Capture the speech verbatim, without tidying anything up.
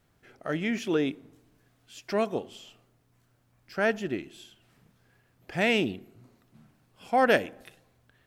are usually struggles, tragedies, pain, heartache,